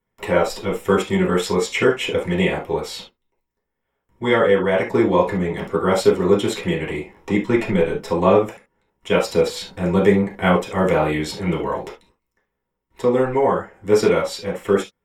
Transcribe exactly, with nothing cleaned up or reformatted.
Podcast of First Universalist Church of Minneapolis. We are a radically welcoming and progressive religious community deeply committed to love, justice, and living out our values in the world. To learn more, visit us at first